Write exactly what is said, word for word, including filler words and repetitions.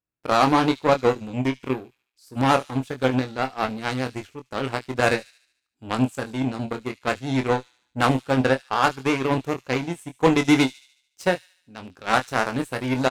ಪ್ರಾಮಾಣಿಕವಾಗಿ ಅವ್ರು ಮುಂದಿಟ್ರು ಸುಮಾರು ಅಂಶಗಳನ್ನೆಲ್ಲ ಆ ನ್ಯಾಯಾಧೀಶರು ತಳ್ಳಿ ಹಾಕಿದ್ದಾರೆ. ಮನ್ಸಲ್ಲಿ ನಮ್ ಬಗ್ಗೆ ಕಹಿ ಇರೋ, ನಮ್ ಕಂಡ್ರೆ ಆಗದೆ ಇರೋಂಥವ್ರ ಕೈಲಿ ಸಿಕ್ಕೊಂಡಿದೀವಿ. ಛೆ, ನಮ್ ಗ್ರಾಚಾರನೇ ಸರಿ ಇಲ್ಲ.